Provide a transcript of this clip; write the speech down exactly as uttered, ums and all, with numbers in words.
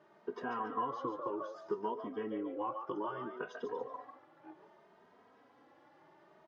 The town also hosts the multi-venue Walk the Line Festival.